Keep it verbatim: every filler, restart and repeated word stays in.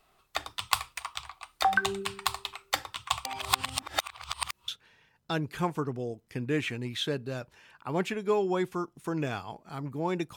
Uncomfortable condition. He said, uh, I want you to go away for, for now. I'm going to